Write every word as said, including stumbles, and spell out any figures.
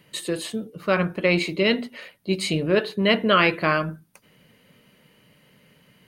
stutsen foar in presidint dy't syn wurd net nijkaam.